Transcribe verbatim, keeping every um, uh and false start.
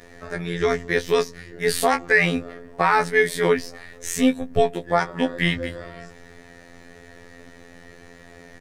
milhões de pessoas e só tem, paz, meus senhores, cinco vírgula quatro do P I B.